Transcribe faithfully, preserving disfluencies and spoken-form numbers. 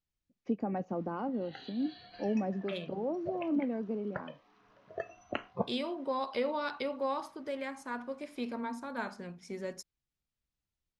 Fica mais saudável assim? Ou mais É. gostoso ou é melhor grelhar? Eu, go eu, a- eu gosto dele assado porque fica mais saudável, você não precisa